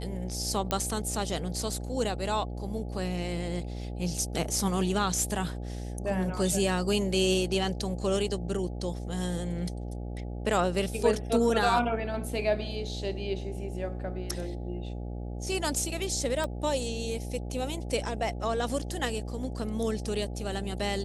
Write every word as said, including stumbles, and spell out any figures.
so abbastanza, cioè non so scura, però comunque il, eh, sono olivastra, eh, comunque no, sia, certo. Quindi diventa un colorito brutto. Eh, però per di fortuna... Quel che non si capisce, dici, sì, sì, ho capito, dici. Sì, non si capisce, però poi effettivamente, vabbè, ho la fortuna che comunque è molto reattiva la mia pelle.